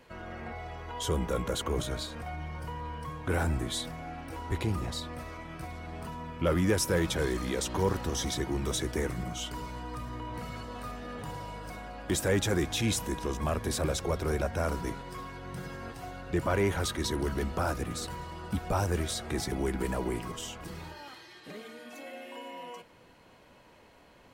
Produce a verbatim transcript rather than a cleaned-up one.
Son tantas cosas, grandes, pequeñas. La vida está hecha de días cortos y segundos eternos. Está hecha de chistes los martes a las cuatro de la tarde, de parejas que se vuelven padres y padres que se vuelven abuelos.